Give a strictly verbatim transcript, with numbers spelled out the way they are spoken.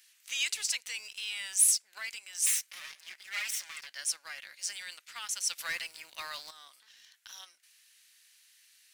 The interesting thing is writing is, uh, you're, you're isolated as a writer, because when you're in the process of writing, you are alone. Um,